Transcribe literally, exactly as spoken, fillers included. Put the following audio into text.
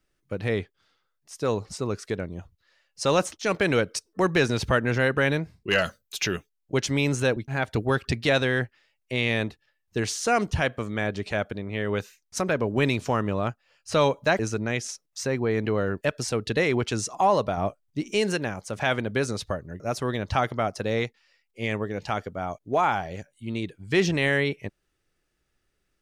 but hey, still still looks good on you. So let's jump into it. We're business partners, right, Brandon? We are. It's true. Which means that we have to work together, and there's some type of magic happening here with some type of winning formula. So that is a nice segue into our episode today, which is all about the ins and outs of having a business partner. That's what we're going to talk about today. And we're going to talk about why you need visionary and